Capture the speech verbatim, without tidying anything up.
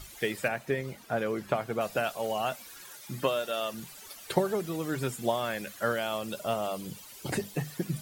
face acting. I know we've talked about that a lot, but um, Torgo delivers this line around um,